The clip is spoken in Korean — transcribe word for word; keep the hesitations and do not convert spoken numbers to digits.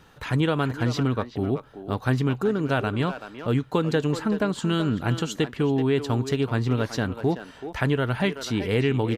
단일화만 관심을 갖고 어, 관심을 끄는가라며 어, 유권자 중 상당수는 안철수 대표의 정책에 관심을 갖지 않고 단일화를 할지 애를 먹일